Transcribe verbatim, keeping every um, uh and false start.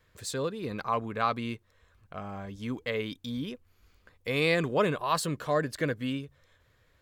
facility in Abu Dhabi, uh, U A E. And what an awesome card it's going to be.